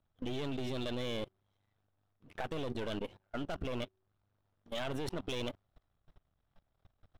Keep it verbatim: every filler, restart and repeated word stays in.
Design డిజైన్లని కథ లేదు చూడండి, అంతా ప్లేనే, యాడ్ చేసిన ప్లేనే.